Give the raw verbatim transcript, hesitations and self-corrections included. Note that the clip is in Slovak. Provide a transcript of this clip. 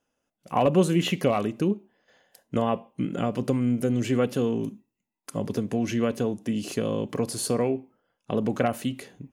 alebo zvýši kvalitu. No a, a potom ten užívateľ alebo ten používateľ tých procesorov alebo grafík